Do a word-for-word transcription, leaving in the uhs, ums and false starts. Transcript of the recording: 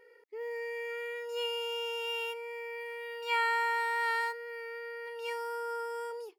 yin, yang, mu,